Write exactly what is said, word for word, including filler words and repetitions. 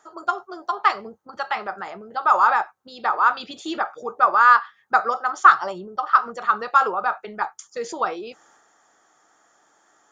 มึงต้องมึงต้องแต่งมึงมึงจะแต่งแบบไหนมึงต้องแบบว่าแบบมีแบบว่ามีพิธีแบบพุทธแบบว่าแบบรดน้ำสังอะไรอย่างงี้มึงต้องทำมึงจะทำได้ป่ะหรือว่าแบบเป็นแบบสวยๆ